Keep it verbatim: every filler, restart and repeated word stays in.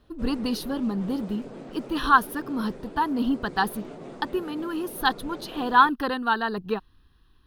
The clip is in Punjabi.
ਬ੍ਰਿਹਦੀਸ਼ਵਰ ਮੰਦਿਰ ਦੀ ਇਤਿਹਾਸਕ ਮਹੱਤਤਾ ਨਹੀਂ ਪਤਾ ਸੀ ਅਤੇ ਮੈਨੂੰ ਇਹ ਸੱਚਮੁੱਚ ਹੈਰਾਨ ਕਰਨ ਵਾਲਾ ਲੱਗਿਆ।